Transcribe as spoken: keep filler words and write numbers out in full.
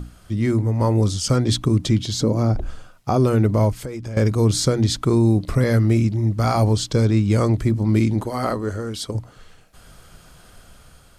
You, my mom was a Sunday school teacher, so I, I learned about faith. I had to go to Sunday school, prayer meeting, Bible study, young people meeting, choir rehearsal.